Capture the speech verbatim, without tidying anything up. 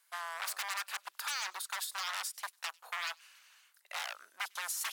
Och ska man ha kapital, då ska du snarast titta på eh, vilken sektor